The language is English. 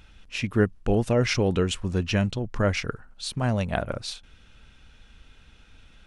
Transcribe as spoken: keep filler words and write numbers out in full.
She gripped both our shoulders with a gentle pressure, smiling at us.